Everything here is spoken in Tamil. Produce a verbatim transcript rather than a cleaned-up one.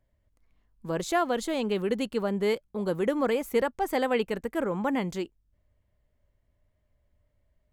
வருஷா வருஷம் எங்க விடுதிக்கு வந்து உங்க விடுமுறைய சிறப்பா செலவழிக்கிறதுக்கு ரொம்ப நன்றி.